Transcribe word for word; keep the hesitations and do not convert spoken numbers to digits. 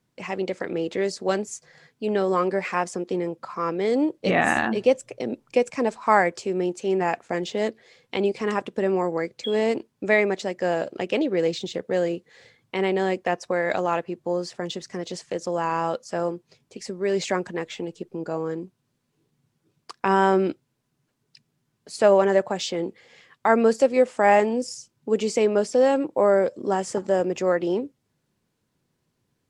having different majors, once you no longer have something in common, it's, yeah. it gets it gets kind of hard to maintain that friendship, and you kind of have to put in more work to it, very much like a like any relationship, really. And I know like that's where a lot of people's friendships kind of just fizzle out. So it takes a really strong connection to keep them going. Um. So another question, are most of your friends, would you say most of them or less of the majority,